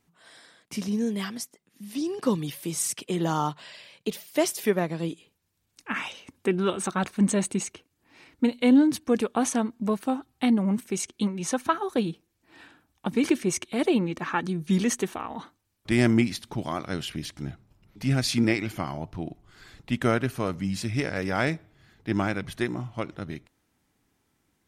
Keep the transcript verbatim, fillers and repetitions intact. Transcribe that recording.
De lignede nærmest vingummifisk eller et festfyrværkeri. Ej, det lyder altså ret fantastisk. Men Ellen spurgte jo også om, hvorfor er nogle fisk egentlig så farverige? Og hvilke fisk er det egentlig, der har de vildeste farver? Det er mest koralrevsfiskene. De har signalfarver på. De gør det for at vise, her er jeg, det er mig, der bestemmer, hold dig væk.